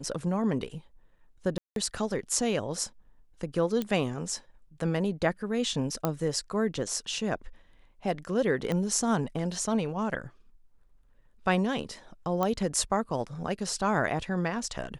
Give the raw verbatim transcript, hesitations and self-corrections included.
of Normandy, the diverse-colored sails, the gilded vans, the many decorations of this gorgeous ship had glittered in the sun and sunny water. By night, a light had sparkled like a star at her masthead,